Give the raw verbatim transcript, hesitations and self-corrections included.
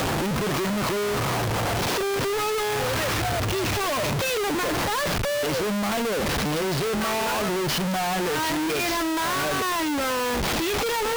¿Y por qué mejor? ¿Qué lo mataste? Eso es malo, eso es malo, eso es malo. Ay, era malo. Sí, era malo.